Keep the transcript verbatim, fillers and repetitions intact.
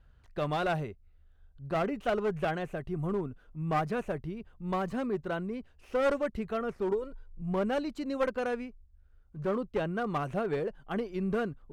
कमाल आहे. गाडी चालवत जाण्यासाठी म्हणून माझ्यासाठी माझ्या मित्रांनी सर्व ठिकाणं सोडून मनालीची निवड करावी. जणू त्यांना माझा वेळ आणि इंधन